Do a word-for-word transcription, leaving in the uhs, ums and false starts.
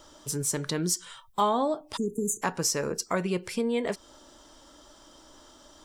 and symptoms. All podcast episodes are the opinion of